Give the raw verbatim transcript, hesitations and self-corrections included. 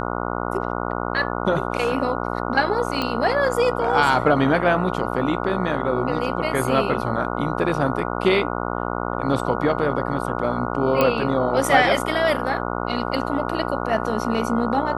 Que dijo, vamos y bueno, sí, todos. Ah, pero a mí me agrada mucho. Felipe me agradó Felipe, mucho porque sí. es una persona interesante que nos copió a pesar de que nuestro plan pudo sí. haber tenido O sea, fallas. Es que la verdad, él, él como que le copia a todos y le decimos, vamos a